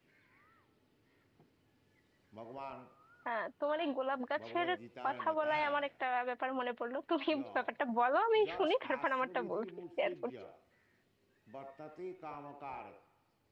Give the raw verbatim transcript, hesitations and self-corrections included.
भगवान হ্যাঁ, তোমার এই গোলাপ গাছের भगवत गीता में কথা বলায় बताया আমার একটা ব্যাপার মনে পড়লো। তুমি जो ব্যাপারটা বলো, আমি শুনি, তারপর আমারটা यस्मात् बलছি, শেয়ার করছি। विमुच्य वर्तते कामकार